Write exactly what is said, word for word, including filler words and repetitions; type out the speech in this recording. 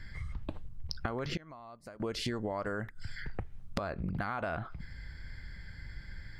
I would hear mobs, I would hear water, but nada.